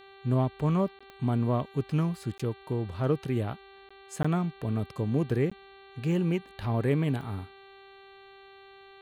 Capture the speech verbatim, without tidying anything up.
ᱱᱚᱣᱟ ᱯᱚᱱᱚᱛ ᱢᱟᱱᱣᱟ ᱩᱛᱱᱟᱹᱣ ᱥᱩᱪᱚᱠ ᱠᱚ ᱵᱷᱟᱨᱚᱛ ᱨᱮᱭᱟᱜ ᱥᱟᱱᱟᱢ ᱯᱚᱱᱚᱛ ᱠᱚ ᱢᱩᱫᱽᱨᱮ ᱜᱮᱞ ᱢᱤᱫ ᱴᱷᱟᱣ ᱨᱮ ᱢᱮᱱᱟᱜᱼᱟ ᱾